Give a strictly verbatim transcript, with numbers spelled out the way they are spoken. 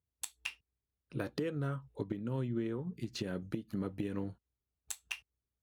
Latin-na obino yweo i ceng abic mabino.